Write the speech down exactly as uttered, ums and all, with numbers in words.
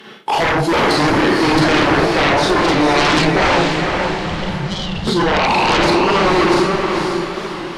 conflict